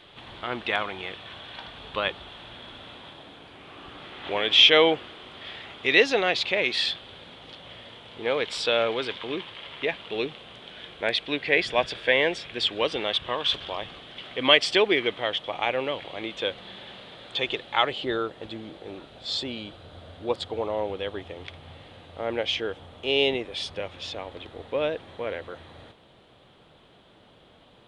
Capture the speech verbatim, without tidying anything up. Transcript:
I'm doubting it, but wanted to show it is a nice case. You know, it's uh, was it blue? Yeah, blue. Nice blue case, lots of fans. This was a nice power supply. It might still be a good power supply. I don't know. I need to take it out of here and do and see what's going on with everything. I'm not sure if any of this stuff is salvageable, but whatever.